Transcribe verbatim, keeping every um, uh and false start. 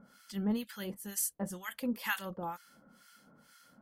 in many places as a working cattle dock.